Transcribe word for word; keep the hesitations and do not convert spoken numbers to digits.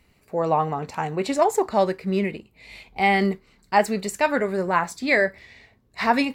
for a long, long time, which is also called a community. And as we've discovered over the last year, having a